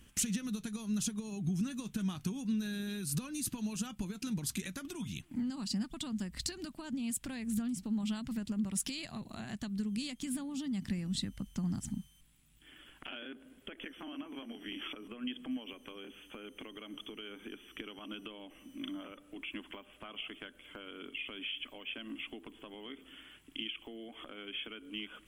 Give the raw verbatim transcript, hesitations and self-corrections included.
Przejdziemy do tego naszego głównego tematu. Zdolni z Pomorza, powiat lęborski, etap drugi. No właśnie, na początek. Czym dokładnie jest projekt Zdolni z Pomorza, powiat lęborski, etap drugi? Jakie założenia kryją się pod tą nazwą? Tak jak sama nazwa mówi, Zdolni z Pomorza to jest program, który jest skierowany do uczniów klas starszych jak sześć osiem szkół podstawowych i szkół średnich